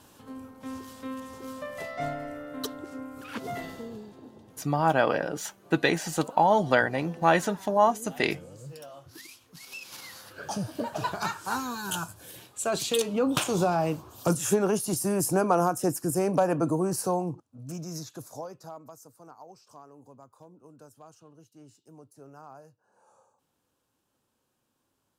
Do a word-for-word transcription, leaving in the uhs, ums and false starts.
Its motto is, "The basis of all learning lies in philosophy." Ist das schön, jung zu sein. Also ich finde richtig süß, ne? Man hat es jetzt gesehen bei der Begrüßung, wie die sich gefreut haben, was da von der Ausstrahlung rüberkommt. Und das war schon richtig emotional.